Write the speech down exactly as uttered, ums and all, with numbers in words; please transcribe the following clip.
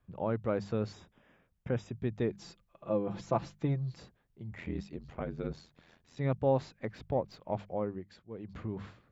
the oil prices precipitates a sustained increase in prices. Singapore's exports of oil rigs will improve.